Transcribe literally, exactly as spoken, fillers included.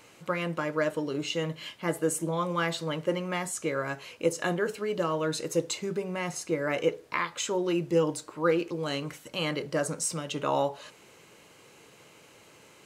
brand by Revolution has this long lash lengthening mascara. It's under three dollars. It's a tubing mascara. It actually builds great length and it doesn't smudge at all.